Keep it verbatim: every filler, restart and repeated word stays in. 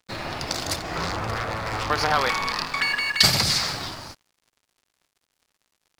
Where's the heli?